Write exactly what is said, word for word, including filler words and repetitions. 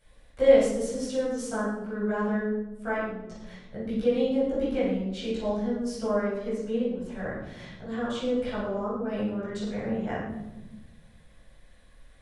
This, the sister of the sun, grew rather frightened, and beginning at the beginning, she told him the story of his meeting with her, and how she had come a long way in order to marry him.